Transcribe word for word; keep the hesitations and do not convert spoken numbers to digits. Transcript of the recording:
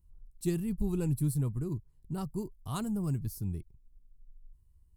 Cherry పువ్వులను చూసినప్పుడు నాకు ఆనందం అనిపిస్తుంది.